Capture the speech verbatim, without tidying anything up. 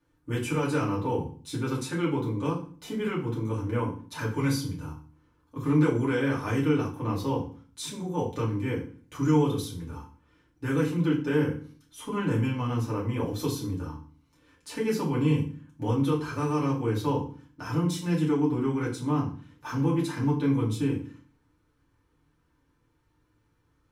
외출하지 않아도 집에서 책을 보든가 티비를 보든가 하며 잘 보냈습니다. 그런데 올해 아이를 낳고 나서 친구가 없다는 게 두려워졌습니다. 내가 힘들 때 손을 내밀 만한 사람이 없었습니다. 책에서 보니 먼저 다가가라고 해서 나름 친해지려고 노력을 했지만 방법이 잘못된 건지